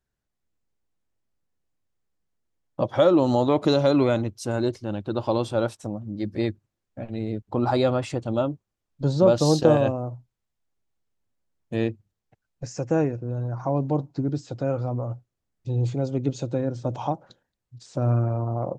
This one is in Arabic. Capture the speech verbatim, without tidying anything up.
طب حلو الموضوع كده، حلو يعني اتسهلت لي انا كده، خلاص عرفت انا هنجيب ايه. يعني كل حاجة ماشية تمام. بالظبط. هو بس انت آه، ايه. الستاير يعني حاول برضه تجيب الستاير غامقة، لأن في ناس بتجيب ستاير فاتحة، ف